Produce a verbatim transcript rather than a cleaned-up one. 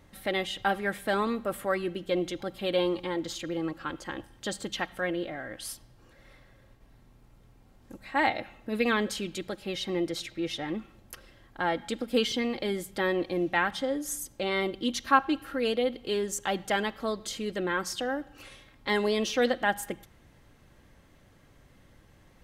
finish of your film before you begin duplicating and distributing the content, just to check for any errors. Okay, moving on to duplication and distribution. Uh, duplication is done in batches, and each copy created is identical to the master, and we ensure that that's the